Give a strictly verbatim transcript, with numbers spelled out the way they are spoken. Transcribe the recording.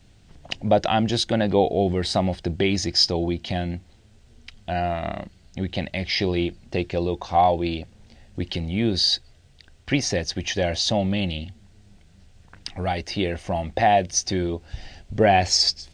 but I'm just gonna go over some of the basics so we can uh, we can actually take a look how we we can use presets, which there are so many right here, from pads to brass